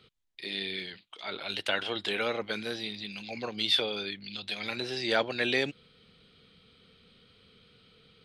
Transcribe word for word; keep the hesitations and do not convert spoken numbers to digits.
eh, al, al estar soltero de repente sin, sin un compromiso, y no tengo la necesidad de ponerle